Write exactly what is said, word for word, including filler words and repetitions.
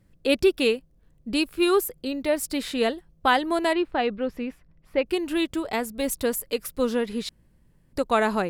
এটিকে diffuse interstitial pulmonary fibrosis secondary to asbestos exposure হিসাবে অভিহিত করা হয়।